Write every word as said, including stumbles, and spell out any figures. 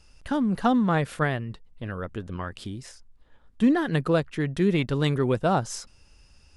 "Come, come, my friend," interrupted the Marquise. "Do not neglect your duty to linger with us."